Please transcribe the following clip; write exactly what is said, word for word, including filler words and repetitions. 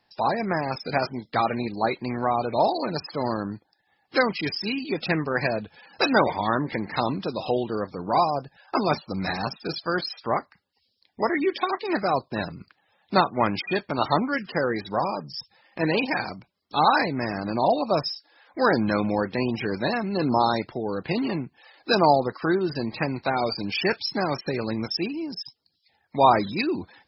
Buy a mast that hasn't got any lightning rod at all in a storm. Don't you see, you timberhead, that no harm can come to the holder of the rod unless the mast is first struck? What are you talking about, then? Not one ship in a hundred carries rods, and Ahab, I, man, and all of us, were in no more danger then, in my poor opinion, than all the crews in ten thousand ships now sailing the seas. Why, you